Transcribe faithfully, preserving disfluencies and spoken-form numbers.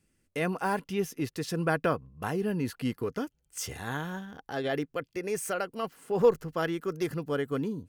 MRTS स्टेसनबाट बाहिर निस्किएको त छ्या अगाडिपट्टि नै सडकमा फोहोर थुपारिएको देख्नुपरेको नि।